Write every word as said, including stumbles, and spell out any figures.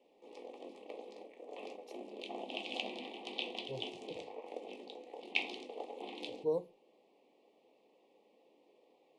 Pourquoi ?